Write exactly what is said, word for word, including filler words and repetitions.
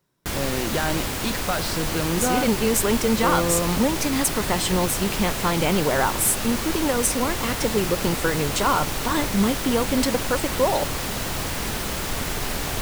Yani ilk başladığımda... Student use LinkedIn Jobs. Um, LinkedIn has professionals you can't find anywhere else, including those who aren't actively looking for a new job, but might be open to the perfect role.